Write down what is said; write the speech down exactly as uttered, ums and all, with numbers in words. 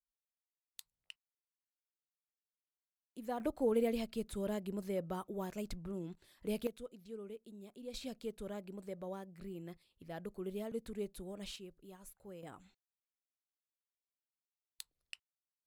Ithandũkũ rĩrĩa rĩhakĩtwo rangi mũthemba wa light blue rĩhakĩtwo ithiũrũrĩ inya iria cihakĩtwo rangi mũthemba wa green, ithandũkũ rĩrĩa rĩturĩtwo na shape ya square.